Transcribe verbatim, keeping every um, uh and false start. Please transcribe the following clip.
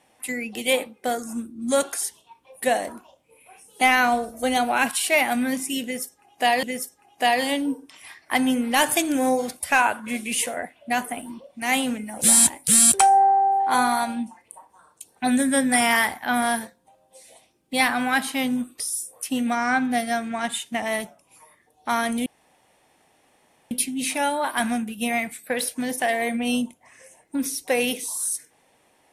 read it, but looks good. Now, when I watch it, I'm gonna see if it's better. If it's better than, I mean, nothing will top Jersey Shore. Nothing. Not even know that. Um, other than that, uh, yeah, I'm watching Teen Mom, then I'm watching a uh, new T V show. I'm gonna be getting ready for Christmas. I already made some space.